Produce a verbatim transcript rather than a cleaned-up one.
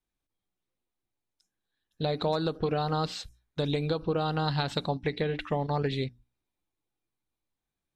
Like all the Puranas, the Linga Purana has a complicated chronology.